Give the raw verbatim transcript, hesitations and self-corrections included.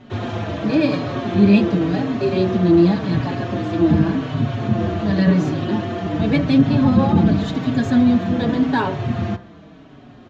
E direito, não é? Direito na minha é a carta tradicional na resina. Mas tem que ter uma justificação fundamental.